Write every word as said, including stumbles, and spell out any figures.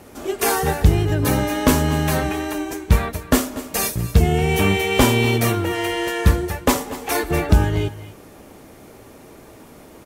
You gotta pay the man, pay the man, everybody.